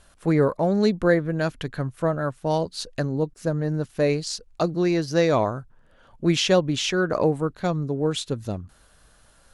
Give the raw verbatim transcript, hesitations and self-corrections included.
If we are only brave enough to confront our faults and look them in the face, ugly as they are, we shall be sure to overcome the worst of them.